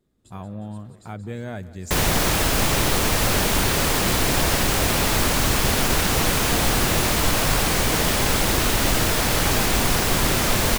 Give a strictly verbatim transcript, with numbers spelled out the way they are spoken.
àwọn abẹ́rẹ́ àjẹsára.